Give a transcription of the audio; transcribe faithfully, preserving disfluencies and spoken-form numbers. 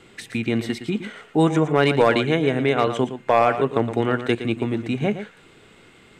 experiences की, और जो हमारी बॉडी है यह हमें आल्सो पार्ट और कंपोनेंट देखने को मिलती है